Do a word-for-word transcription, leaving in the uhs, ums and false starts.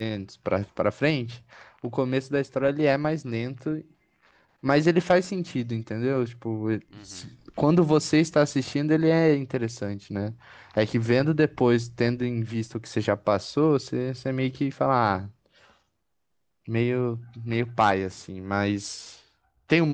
pra, pra frente, o começo da história ele é mais lento, mas ele faz sentido, entendeu? Tipo, ele- se- Uhum. quando você está assistindo, ele é interessante, né? É que vendo depois, tendo em vista o que você já passou, você, você meio que fala, ah, meio, meio pai, assim, mas tem um